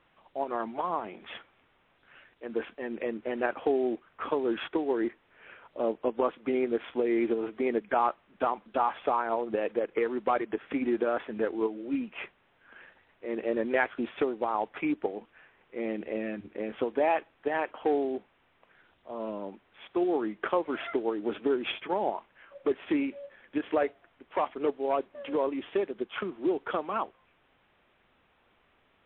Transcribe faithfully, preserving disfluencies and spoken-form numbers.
on our minds, and this and, and, and that whole colored story of, of us being the slaves, of us being a doc, doc, docile, that, that everybody defeated us and that we're weak and, and a naturally servile people. And, and, and so that that whole um, story, cover story, was very strong. But see, just like the Prophet Noble Drew Ali said, that the truth will come out.